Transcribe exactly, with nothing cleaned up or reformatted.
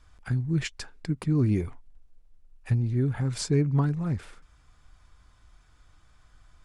I wished to kill you, and you have saved my life.